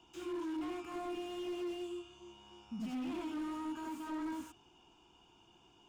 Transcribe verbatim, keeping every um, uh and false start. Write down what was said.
जय लोक समस्त